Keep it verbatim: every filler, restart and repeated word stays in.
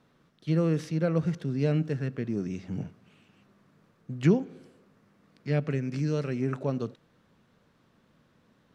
quiero decir a los estudiantes de periodismo, yo he aprendido a reír cuando